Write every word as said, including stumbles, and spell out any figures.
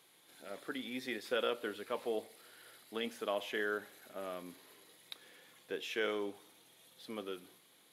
Uh, pretty easy to set up. There's a couple links that I'll share um, that show some of the